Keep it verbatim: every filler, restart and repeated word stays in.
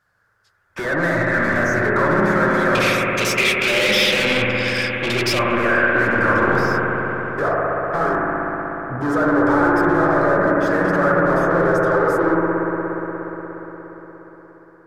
Gerne, herzlich willkommen, freue mich auf das Gespräch. Und jetzt sagen wir, legen wir los. Ja, hallo. Wir sind ein Mobility-Thema, stell dich doch einfach mal vor, wer ist draußen.